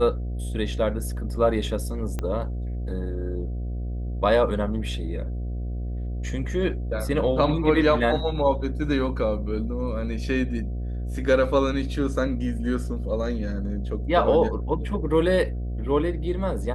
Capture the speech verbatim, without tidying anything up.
süreçlerde sıkıntılar yaşasanız da e, bayağı önemli bir şey ya. Çünkü Yani seni olduğun tam rol gibi yapmama bilen muhabbeti de yok abi, böyle o hani şey değil. Sigara falan içiyorsan gizliyorsun falan yani. Çok da ya o öyle. o çok role role girmez.